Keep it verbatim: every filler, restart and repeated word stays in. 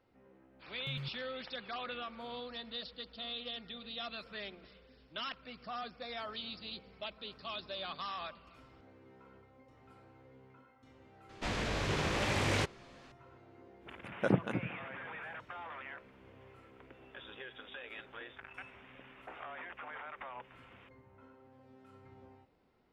We choose to go to the moon in this decade and do the other things, not because they are easy, but because they are hard. Okay, we've had a problem here. This is Houston. Say again, please. Uh, Houston, we've had a problem.